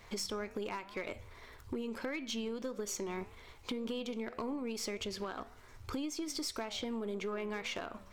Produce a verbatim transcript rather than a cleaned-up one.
historically accurate. We encourage you, the listener, to engage in your own research as well. Please use discretion when enjoying our show.